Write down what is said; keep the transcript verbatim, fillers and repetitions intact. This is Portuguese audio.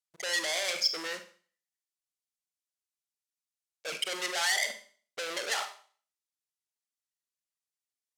internet, né? Aquele lá é bem legal.